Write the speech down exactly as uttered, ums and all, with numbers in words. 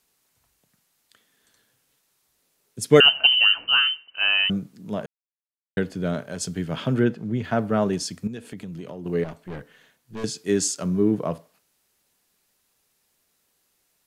It's worth like compared to the S and P five hundred, we have rallied significantly all the way up here. This is a move of